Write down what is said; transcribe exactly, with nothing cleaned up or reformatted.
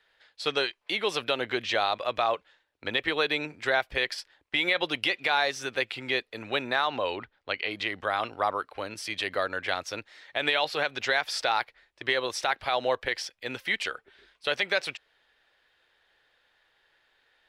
So the Eagles have done a good job about manipulating draft picks, being able to get guys that they can get in win-now mode, like A J. Brown, Robert Quinn, C J. Gardner-Johnson, and they also have the draft stock to be able to stockpile more picks in the future. So I think that's what...